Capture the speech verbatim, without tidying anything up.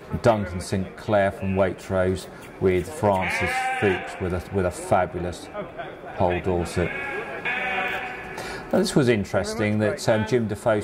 Duncan Sinclair from Waitrose with Francis Fuchs with a, with a fabulous Pole Dorset. Now, this was interesting that um, Jim Defoe